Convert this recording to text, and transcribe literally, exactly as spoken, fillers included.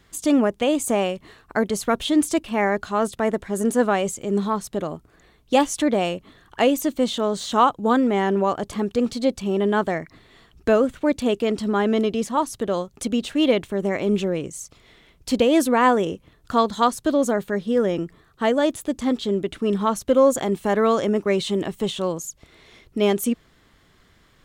what they say are disruptions to care caused by the presence of ICE in the hospital. Yesterday, ICE officials shot one man while attempting to detain another. Both were taken to Maimonides Hospital to be treated for their injuries. Today's rally, called Hospitals Are for Healing, highlights the tension between hospitals and federal immigration officials. Nancy